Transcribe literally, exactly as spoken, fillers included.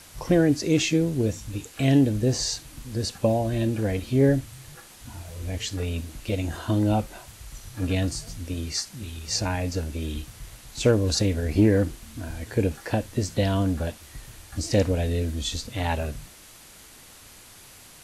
clearance issue with the end of this this ball end right here. Uh, we're actually getting hung up against the, the sides of the servo saver here. Uh, I could have cut this down, but instead what I did was just add a